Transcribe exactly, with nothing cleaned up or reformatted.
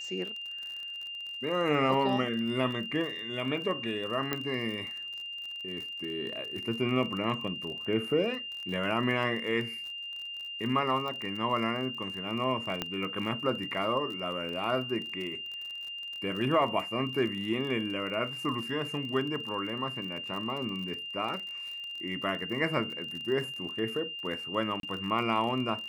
decir. No, no, no, me, lame, que, lamento que realmente este, estés teniendo problemas con tu jefe. La verdad, mira, es, es mala onda que no valoren considerando, o sea, de lo que me has platicado, la verdad de que te rifas bastante bien, la verdad solucionas un buen de problemas en la chamba en donde estás. Y para que tengas actitudes tu jefe, pues bueno, pues mala onda.